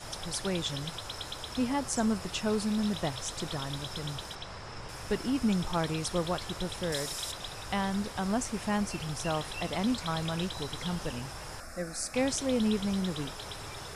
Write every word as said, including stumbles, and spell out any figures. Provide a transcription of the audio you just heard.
persuasion, he had some of the chosen and the best to dine with him. But evening parties were what he preferred, and, unless he fancied himself at any time unequal to company, there was scarcely an evening in the week